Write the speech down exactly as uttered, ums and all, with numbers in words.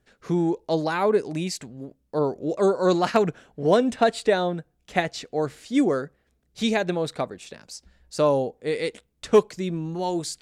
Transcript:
who allowed at least or, or, or allowed one touchdown catch or fewer, he had the most coverage snaps. So it, it took the most